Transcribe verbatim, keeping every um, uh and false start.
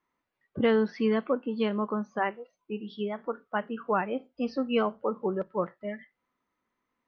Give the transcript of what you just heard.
Producida por Guillermo González, dirigida por Patty Juárez y su guion por Julio Porter.